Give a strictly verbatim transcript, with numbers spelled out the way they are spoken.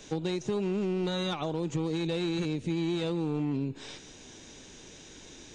ثم يعرج إليه في يوم